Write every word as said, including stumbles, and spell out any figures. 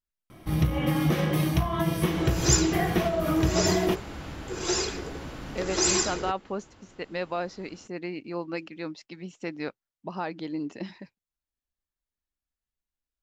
Evet, insan daha pozitif hissetmeye başlıyor. İşleri yoluna giriyormuş gibi hissediyor bahar gelince.